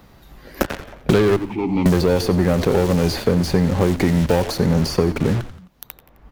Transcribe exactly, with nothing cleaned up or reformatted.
Later, club members also began to organize fencing, hiking, boxing and cycling.